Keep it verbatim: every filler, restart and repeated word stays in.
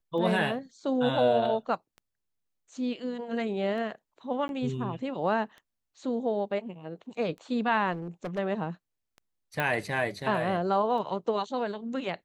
เพราะว่า อะไรนะ ซูอ่า โฮกับ จีอึน อะไรอย่างเงี้ย เพราะมันมีฉากอืม ที่แบบว่า ซูโฮไปหานางเอกที่บ้าน จำได้ไหมคะ? ใช่ ๆ อา ๆ ๆ แล้วแบบเอาตัวเข้าไปแล้วเบียด